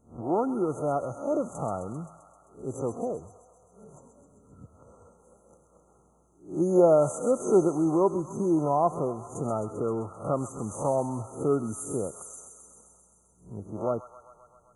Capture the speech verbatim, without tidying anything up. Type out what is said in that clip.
warn you of that ahead of time, it's okay. The uh, scripture that we will be keying off of tonight, though, comes from Psalm thirty-six. If you'd like